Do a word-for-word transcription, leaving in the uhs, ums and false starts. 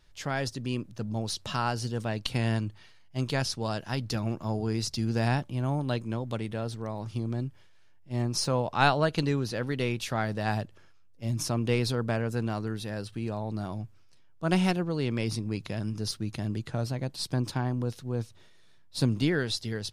tries to be the most positive I can. And guess what? I don't always do that, you know, like nobody does. We're all human. And so all I can do is every day try that. And some days are better than others, as we all know. But I had a really amazing weekend this weekend because I got to spend time with, with some dearest, dearest